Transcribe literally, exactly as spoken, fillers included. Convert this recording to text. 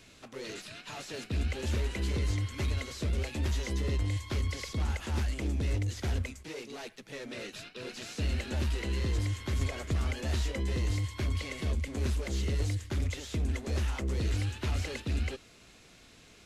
Bridge, house says beepers, raise the kids, make another circle like you just did. Get this spot hot and humid, it's gotta be big like the pyramids. They were just saying it like it is. If you got a problem, that's your biz. You can't help you is what she is. You just human, we're hybrids. House says beepers.